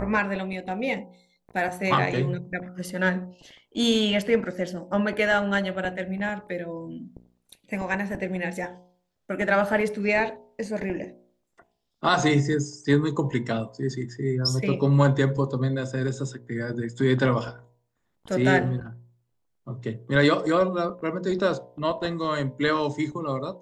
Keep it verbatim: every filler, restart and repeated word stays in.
formar de lo mío también, para hacer Ah, ok. ahí una carrera profesional. Y estoy en proceso. Aún me queda un año para terminar, pero tengo ganas de terminar ya. Porque trabajar y estudiar es horrible. Ah, sí, sí es, sí es muy complicado. Sí, sí, sí. Ya me tocó un Sí, buen tiempo también de hacer esas actividades de estudiar y trabajar. Sí, total. mira. Ok. Mira, yo, yo la- realmente ahorita no tengo empleo fijo, la verdad.